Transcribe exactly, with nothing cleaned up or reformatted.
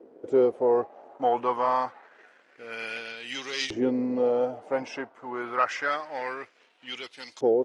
For Moldova, uh, Eurasian uh, friendship with Russia or European cause.